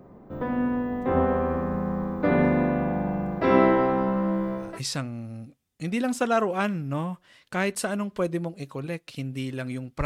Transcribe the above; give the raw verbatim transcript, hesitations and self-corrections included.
Isang, hindi lang sa laruan, no? Kahit sa anong pwede mong i-collect, hindi lang yung